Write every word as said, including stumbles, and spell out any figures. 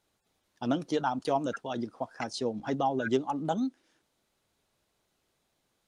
anh nắng chia đam chom để thôi dừng hoặc khá chôm hay đau là dừng ăn đắng